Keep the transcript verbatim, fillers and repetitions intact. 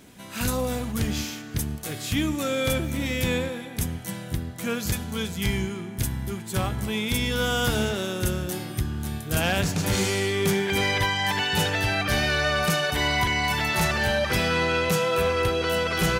How I wish that you were here, 'cause it was you who taught me love last year.